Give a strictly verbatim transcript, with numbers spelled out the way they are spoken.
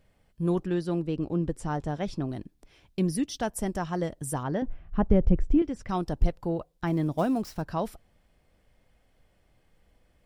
Notlösung wegen unbezahlter Rechnungen. Im Südstadtcenter Halle Saale hat der Textildiscounter Pepco einen Räumungsverkauf